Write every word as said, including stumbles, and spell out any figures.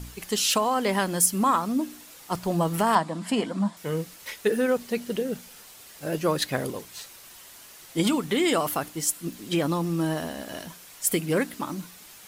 Tyckte Charlie, hennes man, att hon var värd en film. Mm. Hur upptäckte du uh, Joyce Carol Oates? Det gjorde ju jag faktiskt genom uh, Stig Björkman.